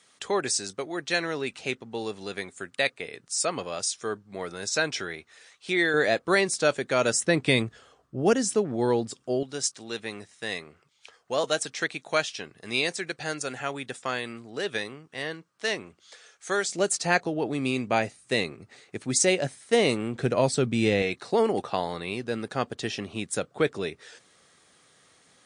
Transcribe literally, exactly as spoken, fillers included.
tortoises, but we're generally capable of living for decades, some of us for more than a century. Here at Brainstuff, it got us thinking, what is the world's oldest living thing? Well, that's a tricky question, and the answer depends on how we define living and thing. First, let's tackle what we mean by thing. If we say a thing could also be a clonal colony, then the competition heats up quickly.